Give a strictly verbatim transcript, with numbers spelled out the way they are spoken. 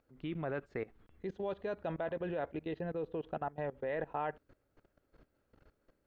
की मदद से। इस वॉच के साथ कंपैटिबल जो एप्लीकेशन है दोस्तों उसका नाम है वेयर हार्ट।